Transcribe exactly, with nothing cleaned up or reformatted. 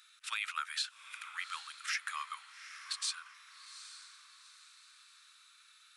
Flav levies for the rebuilding of Chicago, Mist said.